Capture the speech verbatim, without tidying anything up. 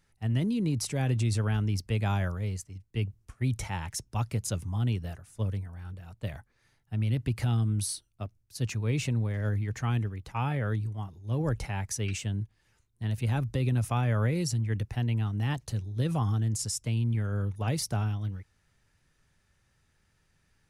And then you need strategies around these big I R As, these big pre-tax buckets of money that are floating around out there. I mean, it becomes a situation where you're trying to retire, you want lower taxation. And if you have big enough I R As and you're depending on that to live on and sustain your lifestyle and re-